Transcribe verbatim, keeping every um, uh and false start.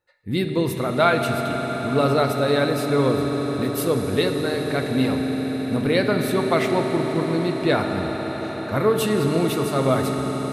Вид был страдальческий, в глазах стояли слезы, лицо бледное, как мел. Но при этом все пошло пурпурными пятнами. Короче, измучил собачку.